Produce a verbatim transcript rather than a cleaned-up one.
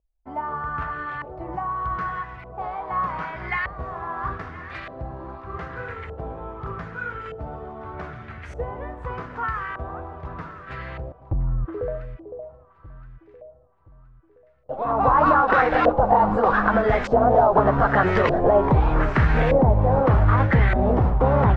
Why y'all worried about what I do? I'ma let y'all know what the fuck I'm doing. Like, they like, oh, I grind.